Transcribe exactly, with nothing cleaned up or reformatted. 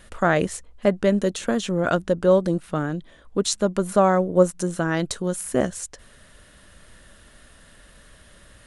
Price had been the treasurer of the building fund, which the bazaar was designed to assist.